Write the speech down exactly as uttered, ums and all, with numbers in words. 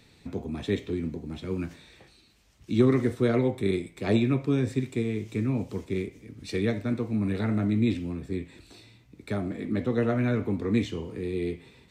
un poco más esto, ir un poco más a una. Y yo creo que fue algo que, que ahí no puedo decir que, que no, porque sería tanto como negarme a mí mismo. Es decir, que me, me toca la vena del compromiso. Eh,